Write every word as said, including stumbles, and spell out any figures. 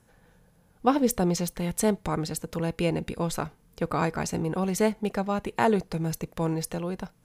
Vahvistamisesta ja tsemppaamisesta tulee pienempi osa, joka aikaisemmin oli se, mikä vaati älyttömästi ponnisteluita.